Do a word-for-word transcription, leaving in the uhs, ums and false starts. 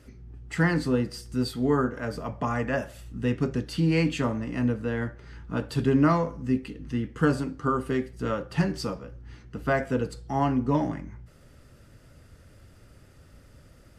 translates this word as abideth. They put the th on the end of there uh, to denote the, the present perfect uh, tense of it, the fact that it's ongoing.